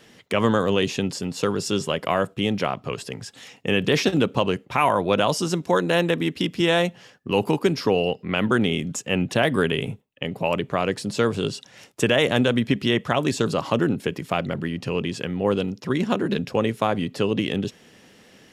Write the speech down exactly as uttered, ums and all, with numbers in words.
government relations, and services like R F P and job postings. In addition to public power, what else is important to N W P P A? Local control, member needs, integrity, and quality products and services. Today, N W P P A proudly serves one hundred fifty-five member utilities and more than three hundred twenty-five utility industry